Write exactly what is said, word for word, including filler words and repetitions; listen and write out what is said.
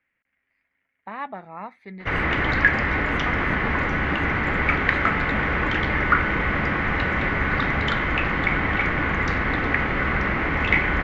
Barbara findet